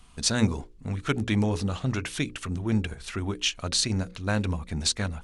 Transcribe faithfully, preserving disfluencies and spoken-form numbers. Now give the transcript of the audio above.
its angle, and we couldn't be more than a hundred feet from the window through which I'd seen that landmark in the scanner.